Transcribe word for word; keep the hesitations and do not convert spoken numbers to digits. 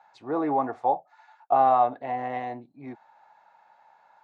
It's really wonderful. Um, and you